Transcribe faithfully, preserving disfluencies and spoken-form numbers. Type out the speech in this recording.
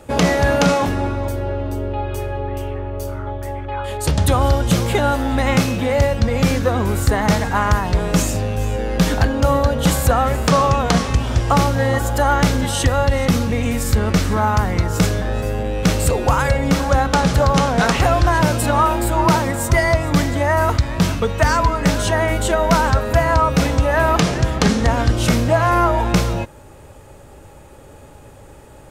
So don't you come and give me those sad eyes. I know what you're sorry for. All this time you shouldn't be surprised. So why are you at my door? I held my tongue so I could stay with you, but that wouldn't change how I felt for you. And now that you know,